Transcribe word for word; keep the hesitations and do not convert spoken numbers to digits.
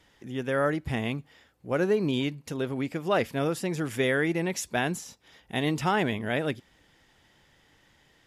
They're already paying. What do they need to live a week of life? Now, those things are varied in expense and in timing, right? Like,